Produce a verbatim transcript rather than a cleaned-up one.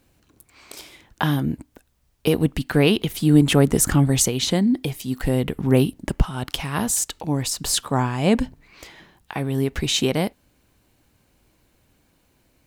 Um, it would be great if you enjoyed this conversation, if you could rate the podcast or subscribe. I really appreciate it.